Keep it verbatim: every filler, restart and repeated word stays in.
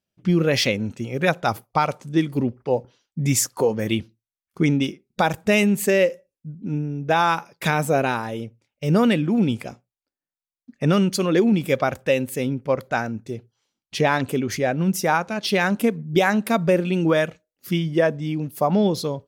più recenti, in realtà parte del gruppo Discovery, quindi partenze da Casa Rai, e non è l'unica, e non sono le uniche partenze importanti. C'è anche Lucia Annunziata, c'è anche Bianca Berlinguer, figlia di un famoso